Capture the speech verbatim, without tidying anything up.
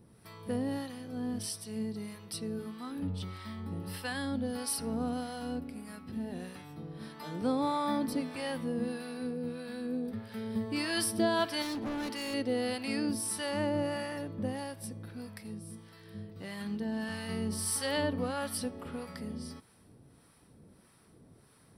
that I lasted into March and found us walking a path alone together. You stopped and pointed and you said, that's a crocus. And I said, what's a crocus?